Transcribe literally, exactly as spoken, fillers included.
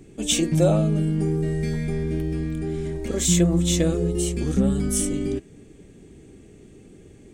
почитала, про що мовчать уранці.